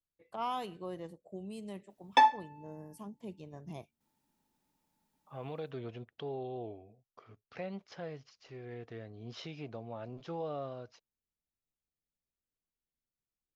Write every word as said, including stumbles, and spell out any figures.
될까? 이거에 대해서 고민을 조금 하고 있는 상태기는 해. 아무래도 요즘 또 그 프랜차이즈에 대한 인식이 너무 안 좋아진